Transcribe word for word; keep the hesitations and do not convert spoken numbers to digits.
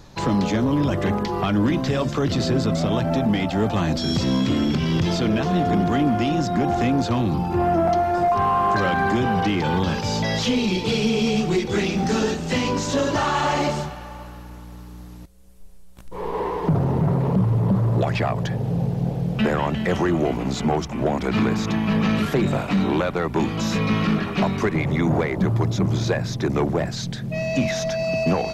From General Electric on retail purchases of selected major appliances. So now you can bring these good things home for a good deal less. G E, we bring good things to life. Watch out. They're on every woman's most wanted list. Feva leather boots. A pretty new way to put some zest in the West, East, North.